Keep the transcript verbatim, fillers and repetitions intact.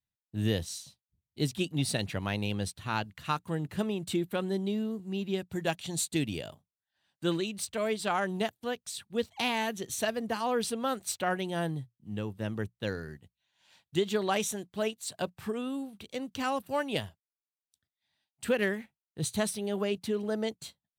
This is Geek News Central. My name is Todd Cochran, coming to you from the New Media Production Studio. The lead stories are Netflix with ads at seven dollars a month starting on November third. Digital license plates approved in California. Twitter is testing a way to limit